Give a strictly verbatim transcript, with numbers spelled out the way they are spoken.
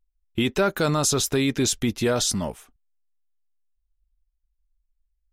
Итак, она состоит из пяти основ.